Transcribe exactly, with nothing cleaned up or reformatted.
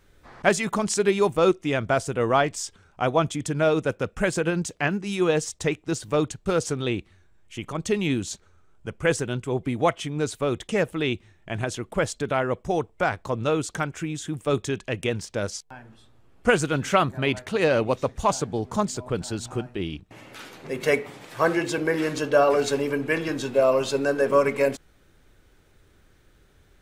As you consider your vote, the ambassador writes, I want you to know that the President and the U S take this vote personally. She continues, the President will be watching this vote carefully and has requested I report back on those countries who voted against us. President Trump made clear what the possible consequences could be. They take hundreds of millions of dollars and even billions of dollars, and then they vote against